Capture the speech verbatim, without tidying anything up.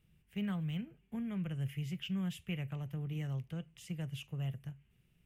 Finalment, un nombre de físics no espera que la teoria del tot siga descoberta.